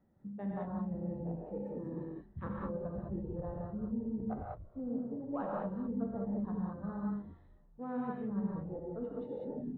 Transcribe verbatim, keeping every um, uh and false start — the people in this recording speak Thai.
การทำงานแบบเสร็จทำโดยปกติเวลาที่ผู้ผู้อาจจะไม่เข้าใจในทางว่าว่างานของผมก็ฉุกเฉิน